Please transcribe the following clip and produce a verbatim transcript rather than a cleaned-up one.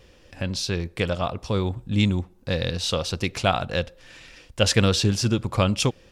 hans øh, generalprøve lige nu, øh, så, så det er klart, at der skal noget selvtillid på konto.